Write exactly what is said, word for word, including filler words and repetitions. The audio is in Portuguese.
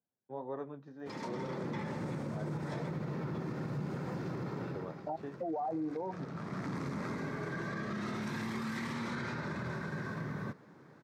Vou agora no desenho. Tá o Alien novo?